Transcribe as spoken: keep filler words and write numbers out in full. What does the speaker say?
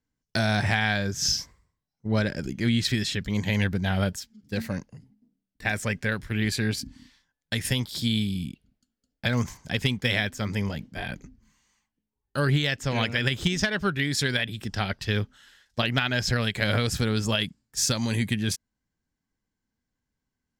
uh, has what it used to be the shipping container, but now that's different. It has like their producers. I think he, I don't, I think they had something like that, or he had something yeah. like that. Like he's had a producer that he could talk to, like not necessarily co-host, but it was like someone who could just